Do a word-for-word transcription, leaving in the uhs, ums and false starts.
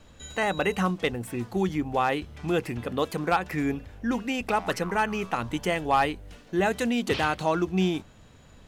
แต่ไม่ได้ทำเป็นหนังสือกู้ยืมไว้เมื่อถึงกำหนดชำระคืนลูกหนี้กลับมาชำระหนี้ตามที่แจ้งไว้แล้วเจ้าหนี้จะด่าทอลูกหนี้